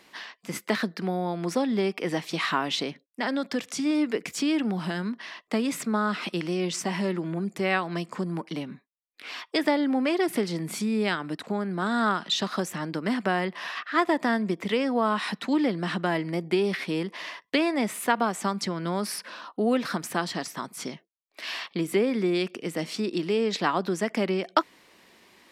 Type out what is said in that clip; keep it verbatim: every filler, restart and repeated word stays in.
تستخدموا مظلك إذا في حاجة، لأنه الترطيب كتير مهم تيسمح علاج سهل وممتع وما يكون مؤلم. إذا الممارسة الجنسية عم بتكون مع شخص عنده مهبل، عادة بتراوح طول المهبل من الداخل بين السبعة سنتي ونص والخمستاشر سنتي. لذلك إذا في علاج لعضو ذكري